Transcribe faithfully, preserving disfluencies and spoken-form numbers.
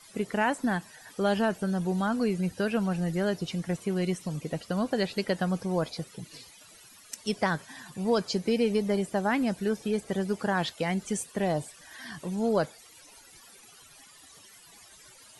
прекрасно ложатся на бумагу, из них тоже можно делать очень красивые рисунки. Так что мы подошли к этому творчески. Итак, вот четыре вида рисования, плюс есть разукрашки, антистресс. Вот.